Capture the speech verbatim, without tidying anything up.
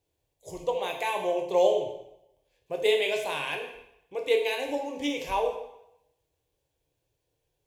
คุณต้องมาเก้าโมงตรงมาเตรียมเอกสารมาเตรียมงานให้พวกรุ่นพี่เขา